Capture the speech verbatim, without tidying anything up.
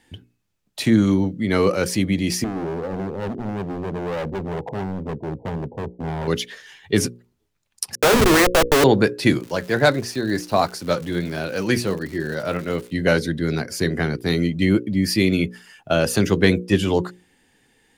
to, you know, a C B D C or any of these other digital coins that they're trying to push now, which is starting to ramp up a little bit too. Like they're having serious talks about doing that, at least over here. I don't know if you guys are doing that same kind of thing. Do you, do you see any uh, central bank digital